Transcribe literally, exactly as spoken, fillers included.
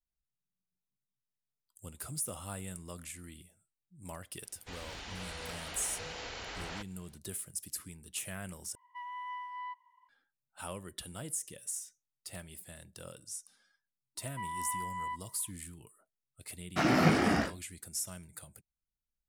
when it comes to high-end luxury market, well, me and Lance, we know the difference between the channels. However, tonight's guest, Tammy Fan, does. Tammy is the owner of Luxe du Jour, a Canadian luxury consignment company.